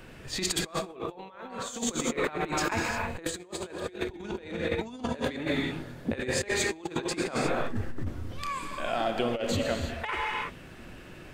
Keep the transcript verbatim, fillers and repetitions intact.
Sidste spørgsmål. Hvor mange Superliga-kampe i træk kan F C Nordsjælland spille på udebane uden at vinde? Er det seks, otte eller ti kampe? Ja, det må være ti kampe.